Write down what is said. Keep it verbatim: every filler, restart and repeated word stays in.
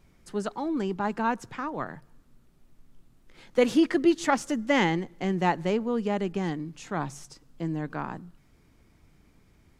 was only by God's power, that he could be trusted then, and that they will yet again trust in their God.